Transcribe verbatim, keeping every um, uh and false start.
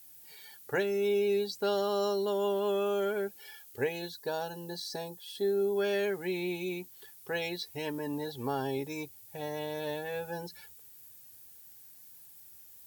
Praise the Lord. Praise God in the sanctuary. Praise him in his mighty heavens.